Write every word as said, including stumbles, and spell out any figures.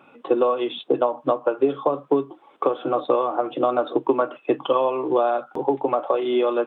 اطلاع اجتناب ناپذیر خواهد بود. کارشناسان همچنان از حکومت فدرال و حکومت‌های ایالتی